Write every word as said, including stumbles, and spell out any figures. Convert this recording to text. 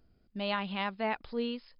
May I have that, please?